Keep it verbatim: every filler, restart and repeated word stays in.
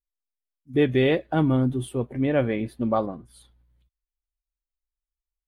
Bebê amando sua primeira vez no balanço.